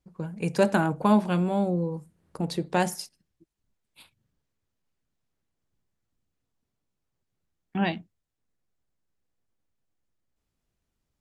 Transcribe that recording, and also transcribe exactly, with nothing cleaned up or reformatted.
quoi. Et toi, tu as un coin vraiment où, quand tu passes, tu... Ouais.